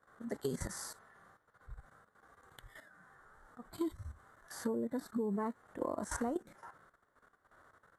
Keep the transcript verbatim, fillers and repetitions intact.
the cases. Okay, so let us go back to our slide.